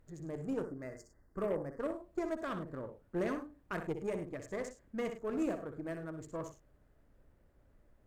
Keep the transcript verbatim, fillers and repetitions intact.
με δύο τιμές, προ-μετρό και μετά-μετρό. Πλέον, αρκετοί ενοικιαστές με ευκολία προκειμένου να μισθώσουν